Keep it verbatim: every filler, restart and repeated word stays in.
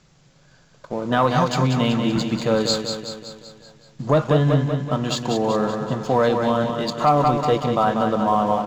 For now we have to rename these because weapon underscore M four A one is probably taken by another model.